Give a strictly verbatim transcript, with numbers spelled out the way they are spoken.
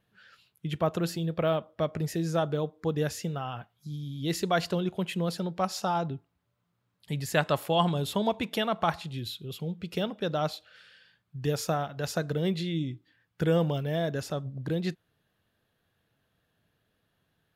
e de patrocínio para a Princesa Isabel poder assinar. E esse bastão ele continua sendo passado. E, de certa forma, eu sou uma pequena parte disso. Eu sou um pequeno pedaço dessa, dessa grande trama, né? Dessa grande